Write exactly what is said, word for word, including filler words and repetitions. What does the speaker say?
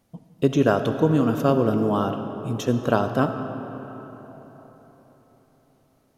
È girato come una favola noir, incentrata